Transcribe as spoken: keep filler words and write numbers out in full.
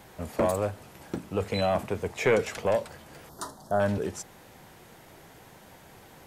and father looking after the church clock, and it's